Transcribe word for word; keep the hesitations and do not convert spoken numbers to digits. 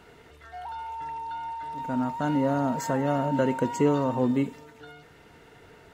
Dikarenakan ya saya dari kecil hobi